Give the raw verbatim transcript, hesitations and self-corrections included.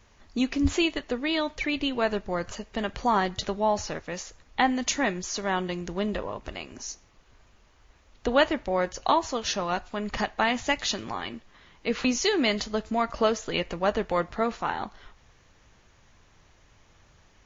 You can see that the real three D weatherboards have been applied to the wall surface and the trims surrounding the window openings. The weatherboards also show up when cut by a section line. If we zoom in to look more closely at the weatherboard profile,